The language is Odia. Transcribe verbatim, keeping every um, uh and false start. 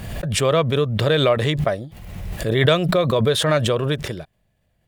ଜ୍ୱର ବିରୁଦ୍ଧରେ ଲଢ଼େଇ ପାଇଁ ରୀଡଙ୍କ ଗବେଷଣା ଜରୁରୀ ଥିଲା।